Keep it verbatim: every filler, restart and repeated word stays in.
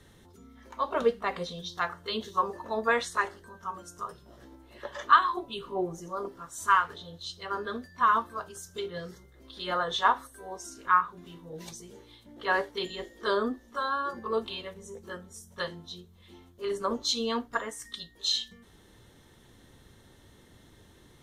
Vamos aproveitar que a gente tá com tempo e vamos conversar aqui e contar uma história. A Ruby Rose, o ano passado, gente, ela não tava esperando que ela já fosse a Ruby Rose, que ela teria tanta blogueira visitando o stand. Eles não tinham press kit.